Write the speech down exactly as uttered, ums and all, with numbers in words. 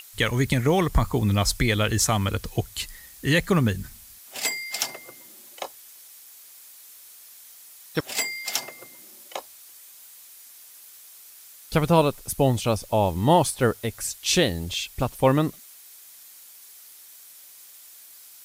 och vilken roll pensionerna spelar i samhället och i ekonomin. Kapitalet sponsras av Master Exchange, plattformen